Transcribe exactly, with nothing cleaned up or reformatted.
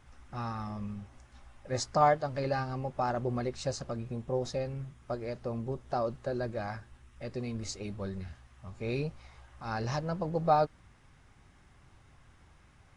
um, restart ang kailangan mo para bumalik siya sa pagiging frozen. Pag itong boot taud talaga, ito na yung disable niya. Okay? Uh, lahat ng pagbabago